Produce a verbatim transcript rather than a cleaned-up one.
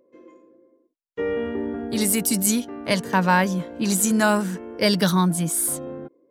Ils étudient, elles travaillent, ils innovent, elles grandissent.